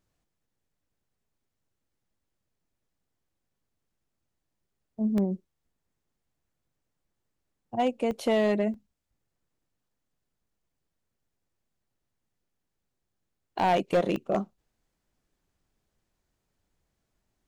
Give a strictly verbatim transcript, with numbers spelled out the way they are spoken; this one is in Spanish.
Ujú. Ay, qué chévere. Ay, qué rico.